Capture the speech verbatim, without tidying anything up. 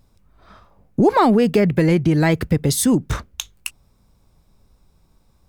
Woman wey get belle dey like pepper soup.